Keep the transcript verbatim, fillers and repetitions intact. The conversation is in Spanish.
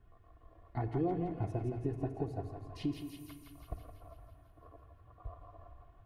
Ayúdame a salir de esta cosa, Chip.